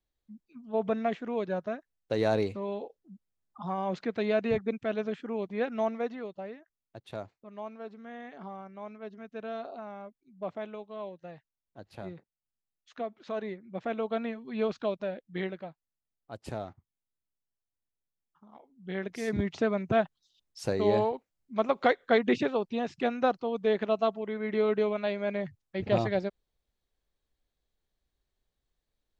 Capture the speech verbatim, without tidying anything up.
वो बनना शुरू हो जाता है। तैयारी। तो हाँ, उसकी तैयारी एक दिन पहले तो शुरू होती है। नॉन वेज ही होता है ये। अच्छा। तो नॉन वेज में, हाँ, नॉन वेज में तेरा बफेलो का होता है अच्छा। ये। उसका, सॉरी, बफेलो का नहीं, ये उसका होता है, भेड़ का। अच्छा। हाँ, भेड़ के मीट से बनता है। सही है। तो मतलब कई कई डिशेस होती हैं इसके अंदर, तो वो देख रहा था, पूरी वीडियो वीडियो बनाई मैंने भाई, कैसे हाँ। कैसे।